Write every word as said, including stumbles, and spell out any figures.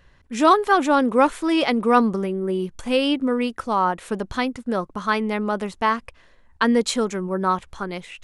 Jean Valjean gruffly and grumblingly paid Marie-Claude for the pint of milk behind their mother's back, and the children were not punished.